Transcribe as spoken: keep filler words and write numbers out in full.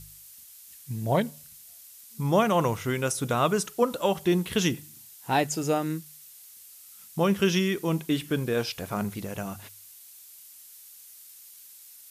Moin. Moin Onno, schön, dass du da bist und auch den Krischi. Hi zusammen. Moin Krischi und ich bin der Stefan wieder da.